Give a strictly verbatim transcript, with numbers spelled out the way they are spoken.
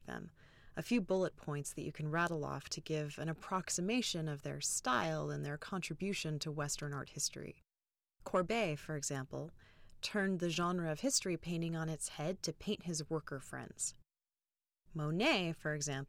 them, a few bullet points that you can rattle off to give an approximation of their style and their contribution to Western art history. Courbet, for example, turned the genre of history painting on its head to paint his worker friends. Monet, for example,